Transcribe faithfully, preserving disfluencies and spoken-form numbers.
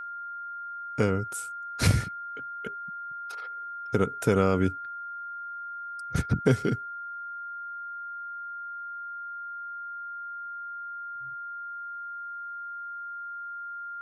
Evet. Tera- teravih.